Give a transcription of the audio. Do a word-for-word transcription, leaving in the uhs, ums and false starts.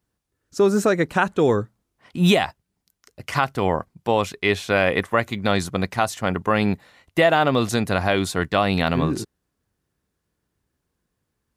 So is this like a cat door? Yeah, a cat door, but it uh, it recognises when the cat's trying to bring dead animals into the house or dying animals.